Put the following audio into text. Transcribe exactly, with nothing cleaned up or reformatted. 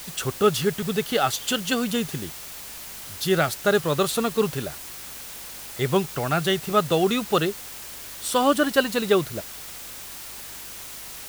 छोट झीटी को देखि आश्चर्य हो जाइथिली जे रास्तार प्रदर्शन करुथिला एवं टणा जाइथिबा दौड़ी उपरे सहजरे चली चली जाउथिला।